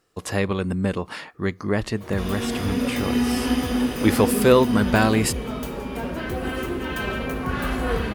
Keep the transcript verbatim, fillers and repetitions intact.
table in the middle regretted their restaurant choice. We fulfilled my belly's